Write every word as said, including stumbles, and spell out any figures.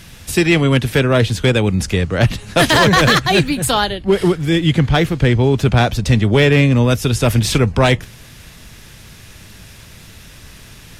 City and we went to Federation Square, that wouldn't scare Brad. He'd be excited. We, we, the, you can pay for people to perhaps attend your wedding and all that sort of stuff and just sort of break